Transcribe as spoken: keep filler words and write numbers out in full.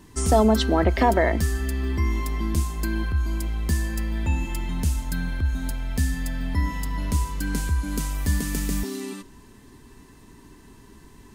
So much more to cover.